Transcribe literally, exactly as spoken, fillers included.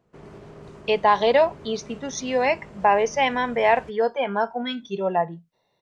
Eta gero, instituzioek babesa eman behar diote emakumeen kirolari.